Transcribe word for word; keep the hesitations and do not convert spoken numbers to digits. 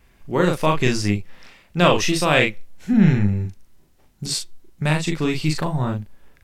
Where the fuck is he? No, she's like, hmm, just magically he's gone.